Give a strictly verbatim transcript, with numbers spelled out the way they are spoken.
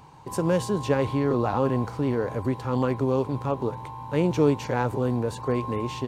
It's a message I hear loud and clear every time I go out in public. I enjoy traveling this great nation.